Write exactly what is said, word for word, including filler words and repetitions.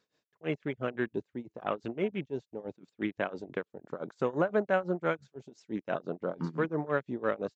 twenty-three hundred to three thousand, maybe just north of three thousand different drugs. So eleven thousand drugs versus three thousand drugs. Mm-hmm. Furthermore, if you were on a